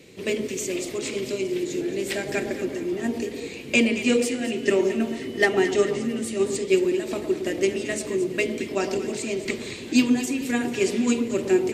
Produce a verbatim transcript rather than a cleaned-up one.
veintiséis por ciento de disminución en esta carga contaminante. En el dióxido de nitrógeno, la mayor disminución se llevó en la facultad de Minas con un veinticuatro por ciento y una cifra que es muy importante